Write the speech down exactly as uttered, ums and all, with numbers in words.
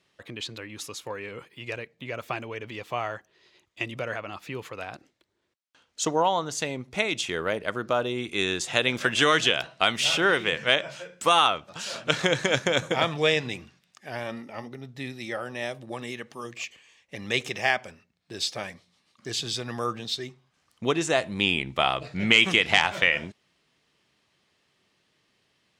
conditions are useless for you. You got to you got to find a way to V F R, and you better have enough fuel for that. So we're all on the same page here, right? Everybody is heading for Georgia. I'm sure of it, right? Bob. I'm landing, and I'm going to do the R NAV one eight approach and make it happen this time. This is an emergency. What does that mean, Bob? Make it happen.